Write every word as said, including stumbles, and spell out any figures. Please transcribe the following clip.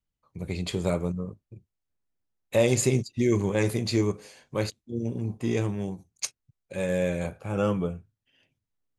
Como é que a gente usava no... É incentivo, é incentivo. Mas tem um, um termo, é, caramba.